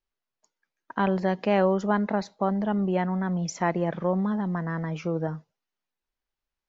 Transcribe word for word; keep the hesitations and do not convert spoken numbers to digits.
Els aqueus van respondre enviant un emissari a Roma demanant ajuda.